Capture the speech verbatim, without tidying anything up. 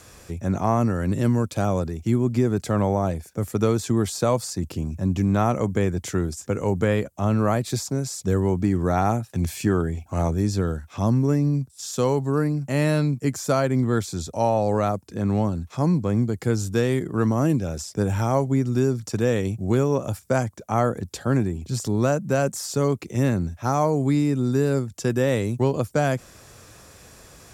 and honor and immortality. He will give eternal life. But for those who are self-seeking and do not obey the truth, but obey unrighteousness, there will be wrath and fury. Wow, these are humbling, sobering, and exciting verses all wrapped in one. Humbling because they remind us that how we live today will affect our eternity. Just let that soak in. How we live today will affect